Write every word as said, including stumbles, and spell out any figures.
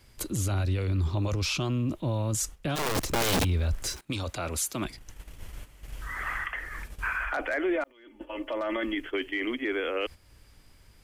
zárja ön hamarosan. Az elmúlt négy évet mi határozta meg? Hát előjáróban talán annyit, hogy én úgy érem,